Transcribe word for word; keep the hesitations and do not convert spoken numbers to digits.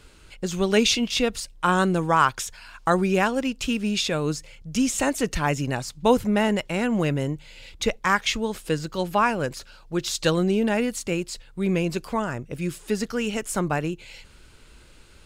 is Relationships on the Rocks. Our reality T V shows desensitizing us, both men and women, to actual physical violence, which still in the United States remains a crime. If you physically hit somebody,